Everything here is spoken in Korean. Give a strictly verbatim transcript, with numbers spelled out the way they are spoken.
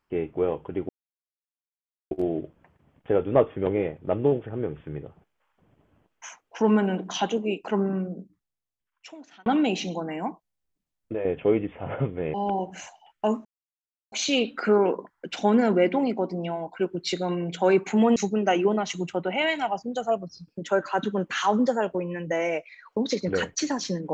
게 있고요. 그리고 제가 누나 두 명에 남동생 한 명 있습니다. 그러면은 가족이 그럼 총 사남매이신 거네요? 네, 저희 집 사남매. 어, 아, 혹시 그 저는 외동이거든요. 그리고 지금 저희 부모님 두 분 다 이혼하시고 저도 해외 나가서 혼자 살고 있어요. 저희 가족은 다 혼자 살고 있는데 혹시 지금 네. 같이 사시는 거예요?